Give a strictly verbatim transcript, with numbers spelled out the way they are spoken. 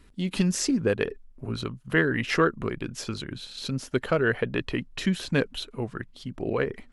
You can see that it was a very short-bladed scissors, since the cutter had to take two snips over to keep away.